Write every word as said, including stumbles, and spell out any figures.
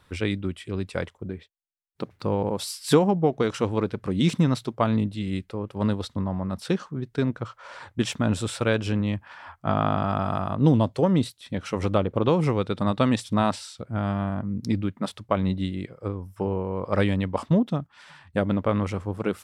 вже йдуть і летять кудись. Тобто з цього боку, якщо говорити про їхні наступальні дії, то от вони в основному на цих відтинках більш-менш зосереджені. А, ну, натомість, якщо вже далі продовжувати, то натомість в нас е, йдуть наступальні дії в районі Бахмута. Я би, напевно, вже говорив